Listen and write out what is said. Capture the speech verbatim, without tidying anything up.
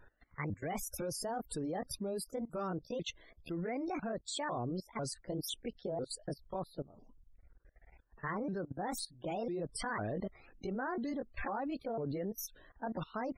and dressed herself to the utmost advantage to render her charms as conspicuous as possible. And thus gaily attired, demanded a private audience of the High